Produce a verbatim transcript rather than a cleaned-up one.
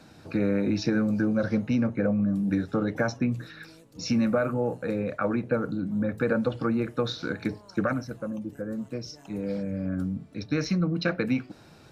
que hice de un, de un argentino que era un, un director de casting. Sin embargo, eh, ahorita me esperan dos proyectos que, que van a ser también diferentes. Eh, estoy haciendo mucha película.